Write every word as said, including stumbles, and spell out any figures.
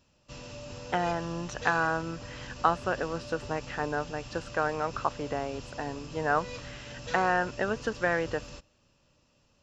And um, also it was just like kind of like just going on coffee dates, and you know, um, it was just very different.